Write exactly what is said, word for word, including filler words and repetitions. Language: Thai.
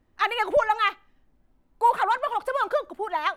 อันนี้ไงกูพูดแล้วไงกูขับรถมาหกชั่วโมงครึ่งกูพูดแล้ว